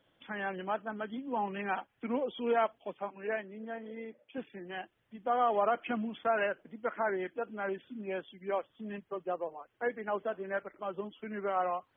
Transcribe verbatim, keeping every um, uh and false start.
ဆိုင်ရာမြန်မာသံမကြီးဦးအောင်လင်းကသူတို့အစိုးရဖော်ဆောင်နေတဲ့ငြိမ်းချမ်းရေးဖြစ်စဉ်နဲ့ဒီဘက်ကဝါဒဖြန့်မှုစတဲ့ပဋိပက္ခတွေပြဿနာတွေရှိနေရဆိုပြီးတော့ရှင်းလင်းပြောကြားသွားပါတယ်။အဲဒီနောက်ဆက်တွဲနဲ့ပထမဆုံးဆွေးနွေးပွဲကတော့